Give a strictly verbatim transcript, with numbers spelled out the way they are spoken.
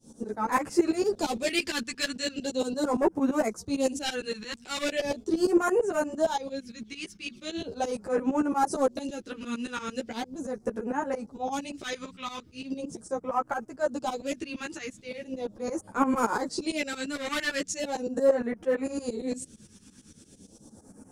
Actually kabaddi கத்துக்கிறதுன்றது வந்து ரொம்ப புது எக்ஸ்பீரியன்ஸா இருந்தது. ஒரு த்ரீ மந்த்ஸ் வந்து I was with these people. Like ஒரு மூணு மாசம் ஒட்டஞ்சத்திரம்ல வந்து நான் வந்து ப்ராக்டிஸ் எடுத்துட்டு இருந்தேன். Like morning five O clock evening six O clock கத்துக்கிறதுக்காகவே three months I state in the place. ஆமா, ஆக்சுவலி என்னை வந்து ஓட வச்சே வந்து லிட்ரலி